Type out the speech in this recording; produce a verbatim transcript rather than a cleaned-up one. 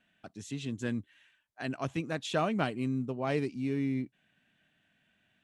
decisions. And, and I think that's showing, mate, in the way that you